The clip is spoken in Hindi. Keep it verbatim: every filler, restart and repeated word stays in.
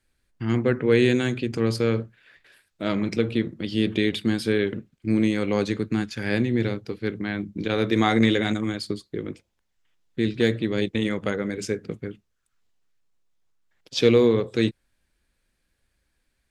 हाँ बट वही है ना कि थोड़ा सा अ, मतलब कि ये डेट्स में से हूँ नहीं, और लॉजिक उतना अच्छा है नहीं मेरा, तो फिर मैं ज़्यादा दिमाग नहीं लगाना महसूस किया, मतलब फील किया कि भाई नहीं हो पाएगा मेरे से, तो फिर चलो अब तो।